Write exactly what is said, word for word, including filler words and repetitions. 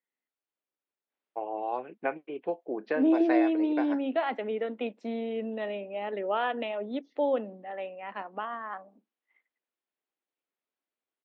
อ๋อ แล้วมีพวกกู่เจิ้งมี มาแซม อะไรงมี ี้เปล่าครับ? ๆ ๆ ก็อาจจะมีดนตรีจีน อะไรอย่างเงี้ย หรือว่าแนวญี่ปุ่น อะไรอย่างเงี้ยค่ะ บ้าง